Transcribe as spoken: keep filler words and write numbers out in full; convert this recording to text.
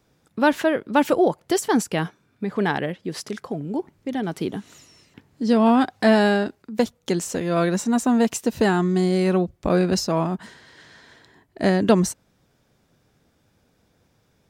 Varför, varför åkte svenska missionärer just till Kongo vid denna tiden? Ja, eh, väckelserörelserna som växte fram i Europa och U S A, eh, de